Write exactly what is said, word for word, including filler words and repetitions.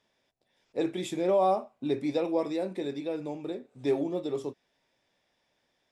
El prisionero A le pide al guardián que le diga el nombre de uno de los otros.